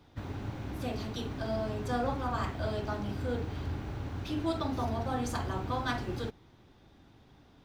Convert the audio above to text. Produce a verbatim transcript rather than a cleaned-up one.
เศรษฐกิจเอ่ยเจอโรคระบาดเอ่ยตอนนี้คือพี่พูดตรงๆว่าบริษัทเราก็มาถึงจุด